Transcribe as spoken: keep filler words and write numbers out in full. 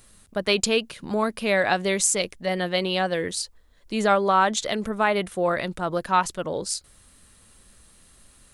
but they take more care of their sick than of any others. These are lodged and provided for in public hospitals.